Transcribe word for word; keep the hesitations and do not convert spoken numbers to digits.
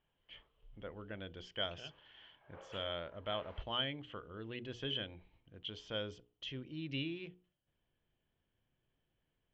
that we're going to discuss. Okay. It's uh, about applying for early decision. It just says to E D